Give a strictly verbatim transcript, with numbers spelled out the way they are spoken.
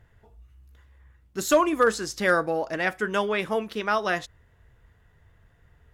The Sonyverse is terrible, and after No Way Home came out last